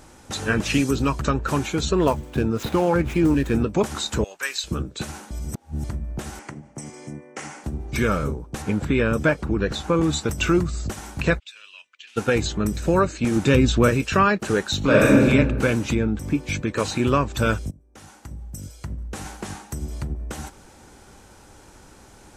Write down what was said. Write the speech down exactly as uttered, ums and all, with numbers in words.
and she was knocked unconscious and locked in the storage unit in the bookstore basement. Jo, in fear Beck would expose the truth, kept her locked in the basement for a few days where he tried to explain he ate Benji and Peach because he loved her.